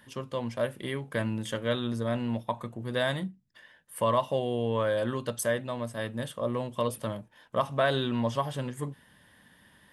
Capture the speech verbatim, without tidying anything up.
شرطة ومش عارف ايه، وكان شغال زمان محقق وكده يعني. فراحوا قالوا له طب ساعدنا، وما ساعدناش، قال لهم خلاص تمام. راح بقى المشرحة عشان يشوف